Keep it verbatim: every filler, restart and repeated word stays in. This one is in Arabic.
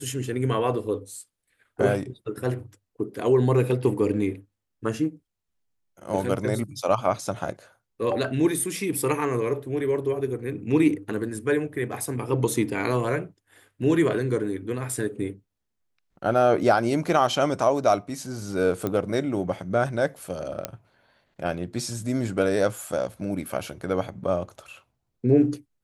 السوشي مش هنيجي مع بعض خالص. رحت اي. دخلت، كنت اول مره اكلته في جرنيل. ماشي. هو دخلت جرنيل أكل- بصراحة احسن حاجة. اه لا، موري سوشي بصراحه انا جربت موري برضو بعد جرنيل. موري انا بالنسبه لي ممكن يبقى احسن بحاجات بسيطه، يعني لو هرنت موري بعدين جرنيل، دول احسن اتنين. انا يعني يمكن عشان متعود على البيسز في جرنيل وبحبها هناك، ف يعني البيسز دي مش بلاقيها في في موري، فعشان كده بحبها اكتر. ممكن.